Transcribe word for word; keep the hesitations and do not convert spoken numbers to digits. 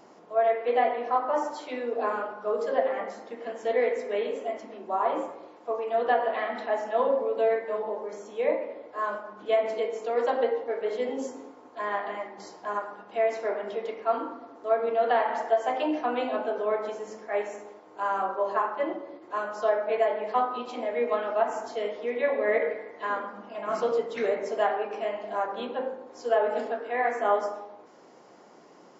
Lord, I pray that you help us to um, go to the ant, to consider its ways and to be wise, for we know that the ant has no ruler, no overseer, um, yet it stores up its provisions uh, and um, prepares for winter to come. Lord, we know that the second coming of the Lord Jesus Christ uh, will happen. Um, so I pray that you help each and every one of us to hear your word um, and also to do it, so that we can uh, be so that we can prepare ourselves